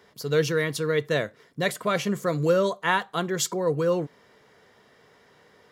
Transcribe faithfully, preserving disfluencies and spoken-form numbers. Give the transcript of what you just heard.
So there's your answer right there. Next question from Will at underscore Will.